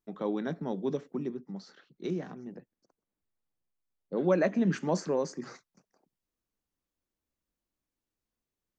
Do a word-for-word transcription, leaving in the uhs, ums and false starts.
مكونات موجودة في كل بيت مصري، ايه يا عم ده؟ هو الاكل مش مصر اصلا.